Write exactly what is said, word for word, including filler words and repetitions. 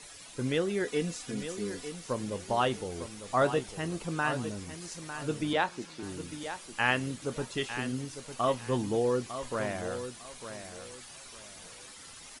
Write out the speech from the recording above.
Familiar instances Familiar from the Bible from the are, Bible the Ten Commandments, are the Ten Commandments, the Beatitudes, the Beatitudes and the petitions, and the petitions of the Lord's of Prayer. The Lord's Prayer.